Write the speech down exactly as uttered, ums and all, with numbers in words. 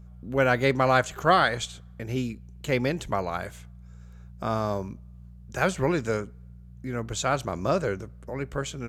when I gave my life to Christ and he came into my life, um, that was really the, you know, besides my mother, the only person